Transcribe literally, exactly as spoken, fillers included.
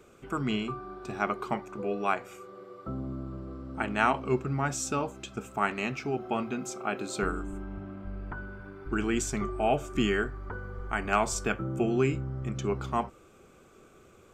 for me to have a comfortable life. I now open myself to the financial abundance I deserve. Releasing all fear, I now step fully into a comp-